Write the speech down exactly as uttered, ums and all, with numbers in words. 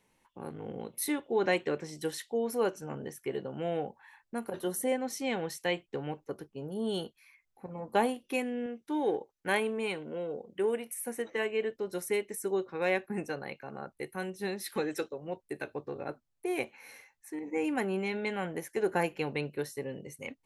あの、中高大って私女子高育ちなんですけれども、なんか女性の支援をしたいって思った時に、この外見と内面を両立させてあげると女性ってすごい輝くんじゃないかなって単純思考でちょっと思ってたことがあって、それで今にねんめなんですけど外見を勉強してるんですね。